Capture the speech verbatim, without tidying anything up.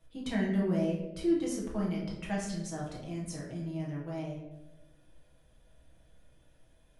He turned away, too disappointed to trust himself to answer any other way.